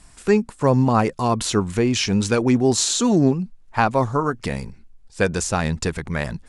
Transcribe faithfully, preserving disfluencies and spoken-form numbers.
"Think from my observations that we will soon have a hurricane," said the scientific man.